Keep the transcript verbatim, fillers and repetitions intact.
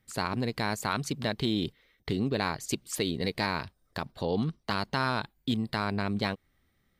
สามนาฬิกาสามสิบนาทีถึงเวลา สิบสี่นาฬิกากับผมตาต้าอินตานามยัง